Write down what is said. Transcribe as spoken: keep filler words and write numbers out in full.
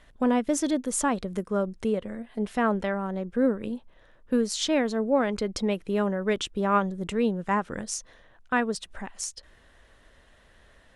When I visited the site of the Globe Theatre and found thereon a brewery, whose shares are warranted to make the owner rich beyond the dream of avarice, I was depressed.